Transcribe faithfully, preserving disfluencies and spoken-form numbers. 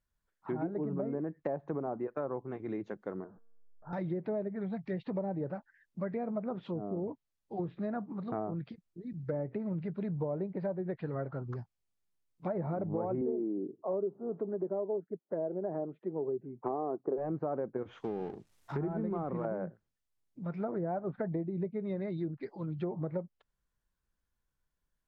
हाँ क्योंकि उस लेकिन भाई, बंदे ने टेस्ट बना दिया था रोकने के लिए चक्कर में। हाँ ये तो है, लेकिन उसने टेस्ट बना दिया था। बट यार मतलब हाँ। सोचो, उसने ना मतलब हाँ उनकी पूरी बैटिंग, उनकी पूरी बॉलिंग के साथ एकदम खिलवाड़ कर दिया भाई, हर बॉल वही। पे। और उसमें तुमने देखा होगा उसके पैर में ना हैमस्ट्रिंग हो गई थी। हाँ क्रैम्स आ रहे थे उसको, फिर हाँ भी लेकिन मार फिर रहा भी है। मतलब यार उसका डेडी, लेकिन ये नहीं, ये उनके उन जो मतलब